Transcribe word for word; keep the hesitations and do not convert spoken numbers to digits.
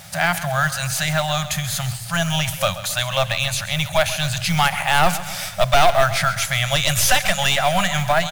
afterwards and say hello to some friendly folks. They would love to answer any questions that you might have about our church family. And secondly, I want to invite